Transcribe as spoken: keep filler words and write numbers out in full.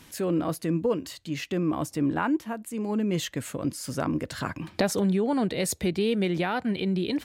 Reaktionen aus dem Bund, die Stimmen aus dem Land hat Simone Mischke für uns zusammengetragen. Dass Union und S P D Milliarden in die Infrastruktur